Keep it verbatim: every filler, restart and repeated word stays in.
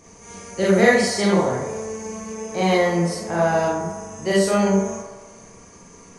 they're very similar. And um, this one